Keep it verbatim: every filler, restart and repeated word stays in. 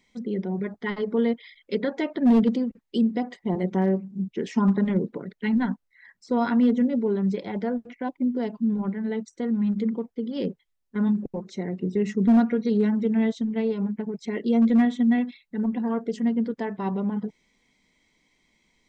দিয়ে দাও, বাট তাই বলে এটা তো একটা নেগেটিভ ইম্প্যাক্ট ফেলে তার সন্তানের উপর, তাই না? সো আমি এজন্যই বললাম যে অ্যাডাল্টরা কিন্তু এখন মডার্ন লাইফস্টাইল মেনটেন করতে গিয়ে এমন করছে আর কি, যে শুধুমাত্র যে ইয়াং জেনারেশনরাই এমনটা হচ্ছে, আর ইয়াং জেনারেশনের এমনটা হওয়ার পেছনে কিন্তু তার বাবা মা